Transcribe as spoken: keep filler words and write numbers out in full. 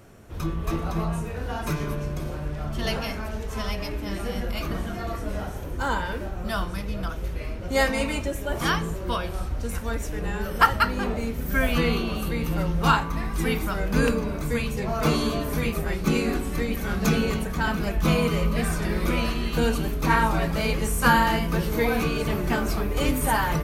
Shall I get, shall I get an egg? Um, no, maybe not. Yeah, maybe just let's just voice. Just voice for now. Let me be free. Free, free for what? Free from who? Free to be. Free for you. Free from me. It's a complicated history. Those with power, they decide. But freedom comes from inside.